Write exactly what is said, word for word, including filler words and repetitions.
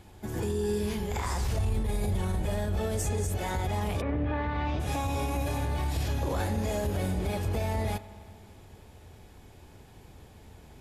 Fear, I blame it on the voices that are in my head, wondering if they'll